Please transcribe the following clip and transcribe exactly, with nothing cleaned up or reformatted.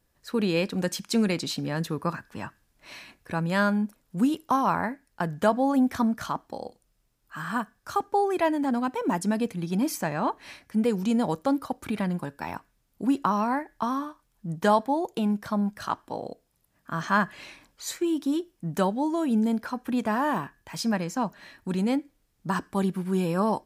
소리에 좀 더 집중을 해주시면 좋을 것 같고요. 그러면 We are a double income couple. 아, couple이라는 단어가 맨 마지막에 들리긴 했어요. 근데 우리는 어떤 커플이라는 걸까요? We are a double income couple. 아하, 수익이 더블로 있는 커플이다. 다시 말해서 우리는 맞벌이 부부예요.